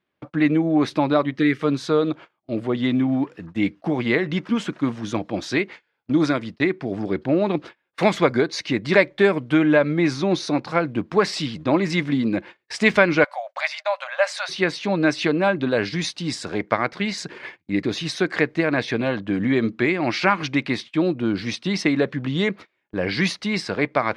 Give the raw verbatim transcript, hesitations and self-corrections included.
Appelez-nous au standard du téléphone sonne, envoyez-nous des courriels, dites-nous ce que vous en pensez. Nos invités pour vous répondre, François Goetz, qui est directeur de la Maison Centrale de Poissy, dans les Yvelines, Stéphane Jacot, président de l'Association nationale de la justice réparatrice. Il est aussi secrétaire national de l'U M P, en charge des questions de justice, et il a publié « La justice réparatrice »